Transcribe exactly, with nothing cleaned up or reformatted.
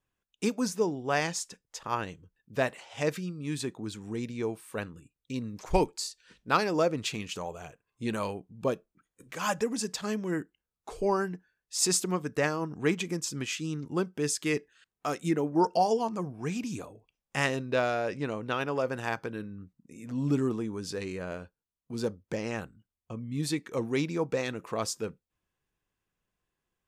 It was the last time that heavy music was radio friendly, in quotes. nine eleven changed all that, you know, but God, there was a time where Korn, System of a Down, Rage Against the Machine, Limp Bizkit, uh, you know, were all on the radio. And, uh, you know, nine eleven happened and it literally was a, uh, was a ban, a music, a radio ban across the